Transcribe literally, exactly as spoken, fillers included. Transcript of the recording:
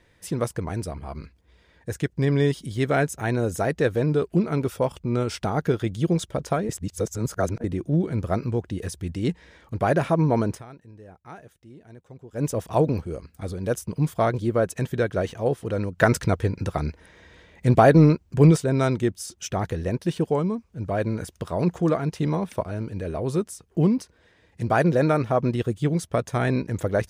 ein bisschen was gemeinsam haben. Es gibt nämlich jeweils eine seit der Wende unangefochtene starke Regierungspartei, das ist die C D U, in Brandenburg die S P D. Und beide haben momentan in der AfD eine Konkurrenz auf Augenhöhe. Also in letzten Umfragen jeweils entweder gleich auf oder nur ganz knapp hinten dran. In beiden Bundesländern gibt es starke ländliche Räume. In beiden ist Braunkohle ein Thema, vor allem in der Lausitz. Und in beiden Ländern haben die Regierungsparteien im Vergleich